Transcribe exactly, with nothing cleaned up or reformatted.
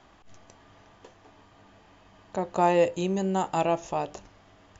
какая именно арафат